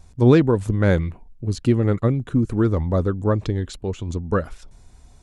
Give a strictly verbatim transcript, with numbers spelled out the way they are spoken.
The labor of the men was given an uncouth rhythm by their grunting expulsions of breath.